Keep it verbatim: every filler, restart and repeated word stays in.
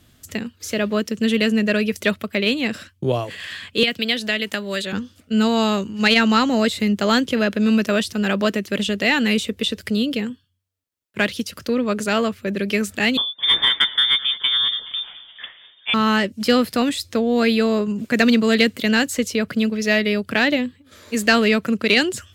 Все работают на железной дороге в трех поколениях. Вау. И от меня ждали того же. Но моя мама очень талантливая, помимо того, что она работает в эр жэ дэ, она еще пишет книги про архитектуру вокзалов и других зданий. А дело в том, что ее, когда мне было лет тринадцать, ее книгу взяли и украли. Издал ее конкурент.